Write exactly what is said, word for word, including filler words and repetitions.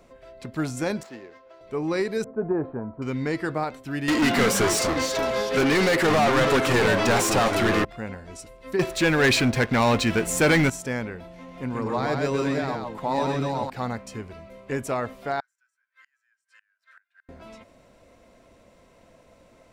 to present to you the latest addition to the MakerBot three D ecosystem. The new MakerBot Replicator desktop three D printer is fifth generation technology that's setting the standard in reliability and quality and connectivity. It's our fast